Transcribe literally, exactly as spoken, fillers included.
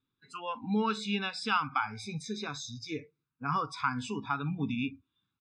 说摩西呢向百姓赐下十诫，然后阐述他的目的。